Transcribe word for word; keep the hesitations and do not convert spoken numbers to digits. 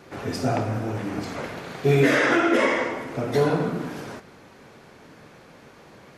Está hablando de Dios. Eh, perdón.